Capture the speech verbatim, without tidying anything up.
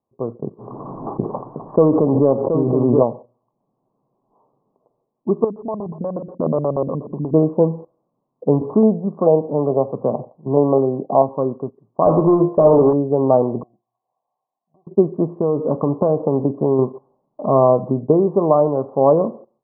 Perfect. So we can get so the result. We performed optimization in three different angles of attack, namely alpha equals to five degrees, seven degrees, and nine degrees. This picture shows a comparison between uh, the basal line airfoil